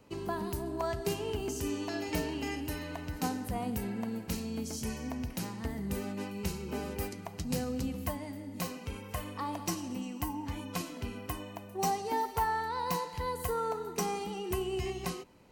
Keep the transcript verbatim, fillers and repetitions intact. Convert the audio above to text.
把我的心放在你的心坎里，有一份爱的礼物，我要把它送给你。